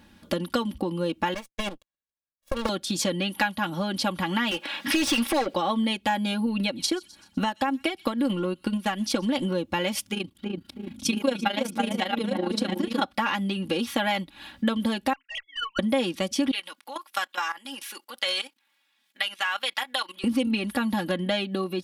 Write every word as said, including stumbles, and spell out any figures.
tấn công của người Palestine. Xung đột chỉ trở nên căng thẳng hơn trong tháng này khi chính phủ của ông Netanyahu nhậm chức và cam kết có đường lối cứng rắn chống lại người Palestine. Chính quyền Palestine đã tuyên bố chấm dứt hợp tác an ninh với Israel, đồng thời cam kết vấn đề ra trước Liên Hợp Quốc và Tòa án Hình sự Quốc tế. Đánh giá về tác động những diễn biến căng thẳng gần đây đối với